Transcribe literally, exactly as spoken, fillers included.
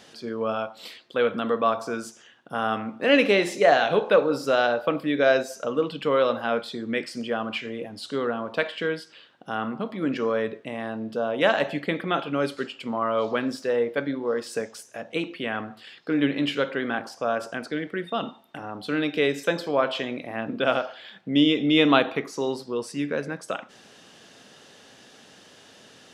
to uh, play with number boxes. Um, in any case, yeah, I hope that was uh, fun for you guys. A little tutorial on how to make some geometry and screw around with textures. Um, hope you enjoyed, and uh, yeah, if you can come out to Noisebridge tomorrow, Wednesday, February sixth at eight P M Going to do an introductory Max class, and it's going to be pretty fun. Um, so in any case, thanks for watching, and uh, me, me and my pixels, we'll see you guys next time.